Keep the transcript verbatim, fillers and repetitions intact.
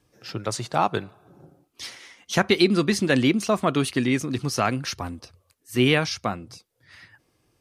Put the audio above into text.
Schön, dass ich da bin. Ich habe ja eben so ein bisschen deinen Lebenslauf mal durchgelesen und ich muss sagen, spannend. Sehr spannend.